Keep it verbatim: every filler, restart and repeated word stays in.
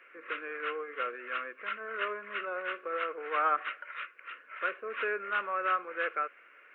Tenero y Gavillon y Tenero y Nila para jugar. Paso te enamora mudeja.